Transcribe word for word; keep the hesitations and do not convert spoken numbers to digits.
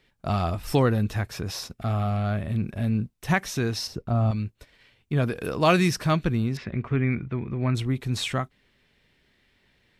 uh, Florida and Texas. Uh, and, and Texas, um, you know, the, a lot of these companies, including the, the ones Reconstruct,